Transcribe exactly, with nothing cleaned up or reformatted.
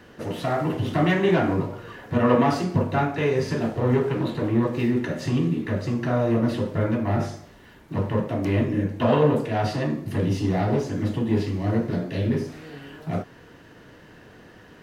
forzarlos, pues también díganoslo. Pero lo más importante es el apoyo que hemos tenido aquí de ICATSIN. ICATSIN cada día me sorprende más, doctor, también, eh, todo lo que hacen. Felicidades en estos diecinueve planteles.